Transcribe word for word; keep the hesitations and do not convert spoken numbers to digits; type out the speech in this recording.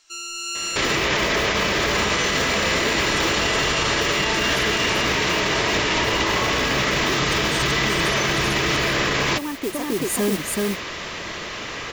Thị xã Bỉm Sơn, Sơn